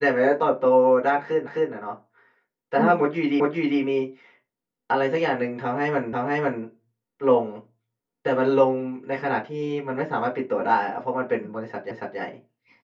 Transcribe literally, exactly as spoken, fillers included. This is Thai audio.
แต่มันจะเติบโตด้านขึ้นขึ้นนะเนาะแต่ถ้าหมดอยู่ดีหมดอยู่ดีมีอะไรสักอย่างหนึ่งทำให้มันทำให้มันลงแต่มันลงในขณะที่มันไม่สามารถปิดตัวได้อะเพราะมันเป็นบริษัทใหญ่